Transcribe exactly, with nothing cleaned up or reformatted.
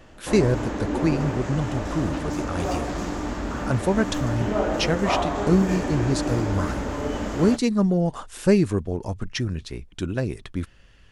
feared that the Queen would not approve of the idea, and for a time cherished it only in his own mind, waiting a more favourable opportunity to lay it before.